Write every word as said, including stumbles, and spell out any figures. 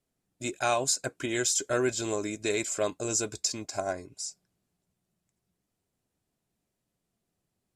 The Ouse appears to originally date from Elizabethan times.